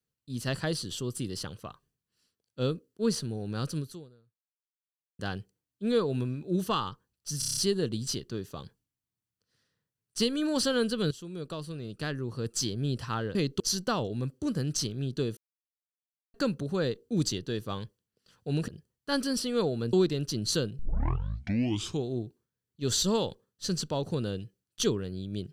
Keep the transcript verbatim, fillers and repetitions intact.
乙才开始说自己的想法。而为什么我们要这么做呢？简单，因为我们无法直接的理解对方。解密陌生人这本书没有告诉你该如何解密他人，可以知道我们不能解密对方，更不会误解对方。我们但正是因为我们多一点谨慎，多错误，有时候甚至包括能救人一命。